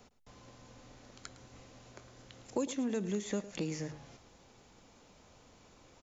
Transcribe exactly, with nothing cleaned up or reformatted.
очень люблю сюрпризы.